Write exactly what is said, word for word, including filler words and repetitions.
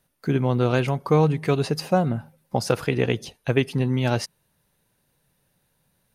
Que demanderais-je encore du cœur de cette femme? pensa Frédéric avec une admiration.